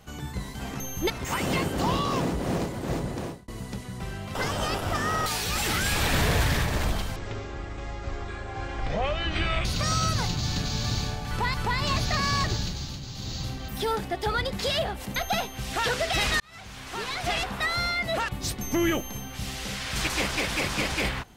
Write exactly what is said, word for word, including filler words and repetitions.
恐怖と共に消えよ。当て極限のスプーよ。